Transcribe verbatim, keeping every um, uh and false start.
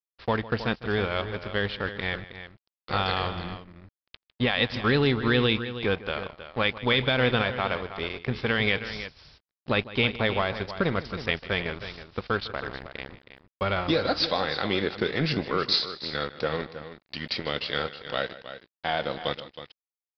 forty percent through though. It's a very short game. Um, yeah, it's really, really good though. Like way better than I thought it would be, considering it's like gameplay-wise, it's pretty much the same thing as the first Spider-Man game. But um, yeah, that's fine. I mean, if the engine works, you know, don't do too much. You know, add a bunch of